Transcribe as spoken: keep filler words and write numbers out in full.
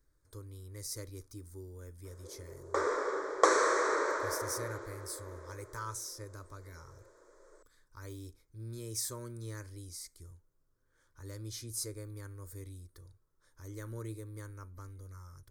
tonine, serie tv e via dicendo. Questa sera penso alle tasse da pagare, ai miei sogni a rischio, alle amicizie che mi hanno ferito, agli amori che mi hanno abbandonato.